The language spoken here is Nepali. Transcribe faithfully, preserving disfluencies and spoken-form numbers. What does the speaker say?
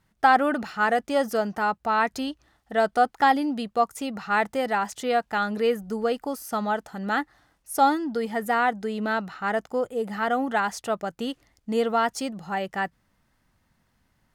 सत्तारूढ भारतीय जनता पार्टी र तत्कालीन विपक्षी भारतीय राष्ट्रिय काङ्ग्रेस दुवैको समर्थनमा सन् दुई हजार दुईमा भारतको एघारौँ राष्ट्रपति निर्वाचित भएका थिए।